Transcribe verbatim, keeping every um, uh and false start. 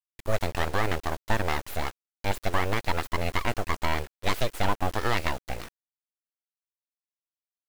Kuitenkaan voimaton törmäyksiä, esti vain näkemästä niitä etukäteen ja siksi lopulta aiheutti ne.